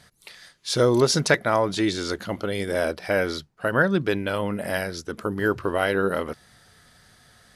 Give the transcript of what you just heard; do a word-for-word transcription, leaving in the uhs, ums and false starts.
So Listen Technologies is a company that has primarily been known as the premier provider of